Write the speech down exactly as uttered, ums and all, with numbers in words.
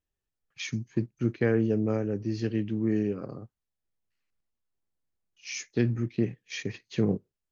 Je suis peut-être bloqué à Yamal, à Désiré Doué, à... Je suis peut-être bloqué, je suis effectivement.